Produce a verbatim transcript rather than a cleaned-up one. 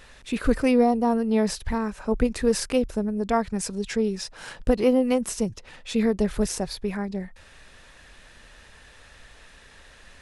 She quickly ran down the nearest path, hoping to escape them in the darkness of the trees, but in an instant she heard their footsteps behind her.